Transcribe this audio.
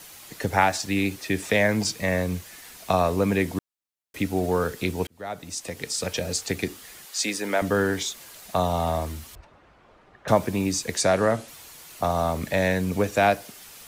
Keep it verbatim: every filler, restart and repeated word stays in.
capacity to fans and uh, limited group people were able to grab these tickets, such as ticket season members, um, companies, et cetera. Um, and with that,